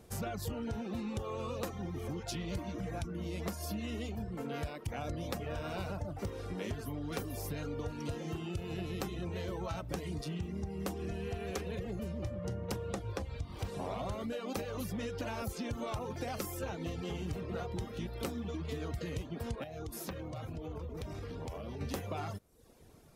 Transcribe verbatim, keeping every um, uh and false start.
Sou um novo dia me ensina a caminhar. Mesmo eu sendo um menino, eu aprendi. Oh meu Deus, me traz de volta essa menina, porque tudo que eu tenho é o seu amor. Onde